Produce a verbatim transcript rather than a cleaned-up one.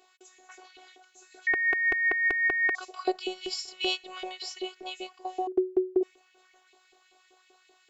Обходились с ведьмами в средневековье.